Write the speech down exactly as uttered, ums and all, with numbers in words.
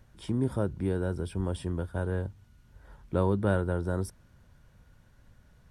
کی میخواد بیاد ازشون ماشین بخره؟ لابد برادر زن